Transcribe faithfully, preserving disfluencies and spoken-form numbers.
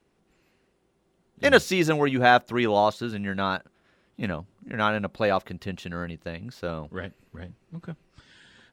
In a season where you have three losses and you're not, you know, you're not in a playoff contention or anything. So right, right, okay.